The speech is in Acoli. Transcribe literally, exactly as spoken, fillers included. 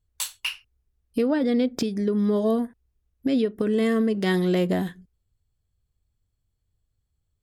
Iwaco ni tic lumoko me yubo lengo me gang lega.